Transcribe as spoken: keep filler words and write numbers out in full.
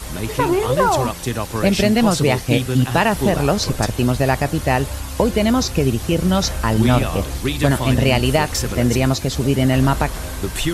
Emprendemos viaje y para hacerlo, si partimos de la capital, hoy tenemos que dirigirnos al norte. Bueno, en realidad tendríamos que subir en el mapa